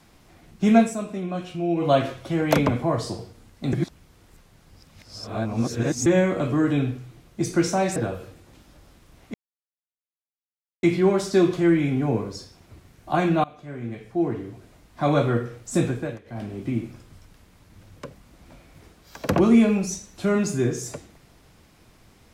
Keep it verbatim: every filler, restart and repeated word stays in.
He meant something much more like carrying a parcel. In there, a burden is precisely of. If you're still carrying yours, I'm not carrying it for you, however sympathetic I may be. Williams terms this